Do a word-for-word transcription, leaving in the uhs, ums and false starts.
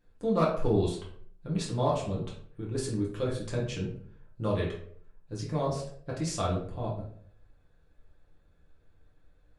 Thorndyke paused, and Mister Marchmont, who had listened with close attention, nodded as he glanced at his silent partner.